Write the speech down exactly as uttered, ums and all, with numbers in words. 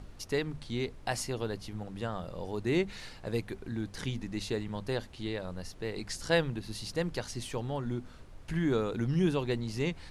Système qui est assez relativement bien rodé, avec le tri des déchets alimentaires qui est un aspect extrême de ce système, car c'est sûrement le, plus, euh, le mieux organisé